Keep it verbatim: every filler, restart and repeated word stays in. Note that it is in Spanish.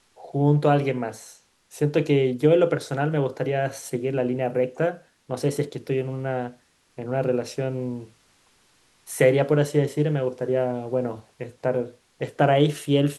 junto a alguien más. Siento que yo en lo personal me gustaría seguir la línea recta. No sé si es que estoy en una, en una relación seria, por así decir. Me gustaría, bueno, estar, estar ahí fiel